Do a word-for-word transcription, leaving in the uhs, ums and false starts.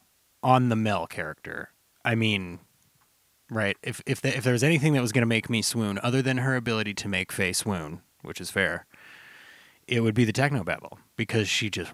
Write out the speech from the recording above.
on the Mel character. I mean, right, if if the, if there was anything that was going to make me swoon, other than her ability to make Faye swoon, which is fair, it would be the technobabble, because she just